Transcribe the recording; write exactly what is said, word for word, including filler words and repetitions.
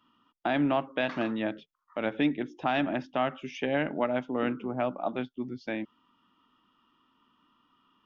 I'm not Batman yet, but I think it's time I start to share what I've learned to help others do the same.